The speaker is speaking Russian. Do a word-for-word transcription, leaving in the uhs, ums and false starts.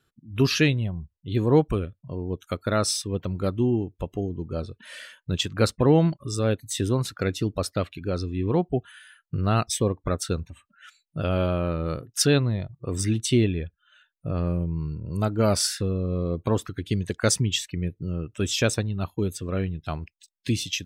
душением Европы вот как раз в этом году по поводу газа. Значит, «Газпром» за этот сезон сократил поставки газа в Европу на сорок процентов. Цены взлетели на газ просто какими-то космическими. То есть сейчас они находятся в районе там тысяча